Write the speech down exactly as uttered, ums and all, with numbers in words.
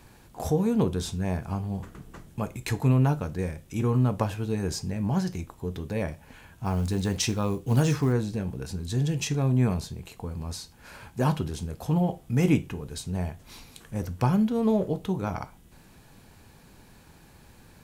こういうのをですねあの、まあ、曲の中でいろんな場所でですね混ぜていくことであの全然違う同じフレーズでもですね全然違うニュアンスに聞こえます。であとですねこのメリットはですね、えーと、バンドの音が